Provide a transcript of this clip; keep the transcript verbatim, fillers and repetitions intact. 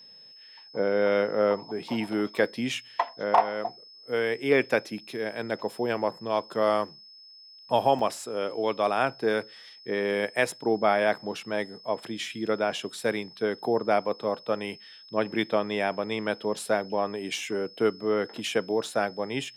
hívőket is, éltetik ennek a folyamatnak a Hamas oldalát. Ezt próbálják most meg a friss híradások szerint kordába tartani Nagy-Britanniában, Németországban és több kisebb országban is.